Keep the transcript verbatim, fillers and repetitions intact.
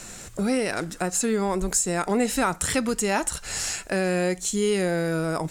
Oui, absolument. Donc c'est en effet un très beau théâtre euh, qui est euh, en